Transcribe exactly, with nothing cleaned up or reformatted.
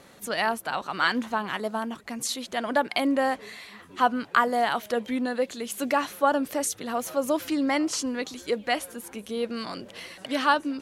Zuerst auch am Anfang, alle waren noch ganz schüchtern und am Ende haben alle auf der Bühne wirklich, sogar vor dem Festspielhaus, vor so vielen Menschen wirklich ihr Bestes gegeben und wir haben